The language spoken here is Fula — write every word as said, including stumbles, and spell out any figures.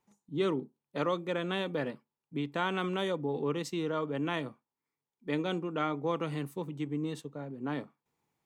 yeru e roggere nayoɓere ɓi tanam nayo bo o resi rewɓe nayo ɓe ganduɗa goto hen fof jibini sukaɓe nayo.